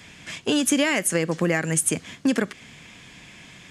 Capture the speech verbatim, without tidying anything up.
и не теряет своей популярности. Не проп...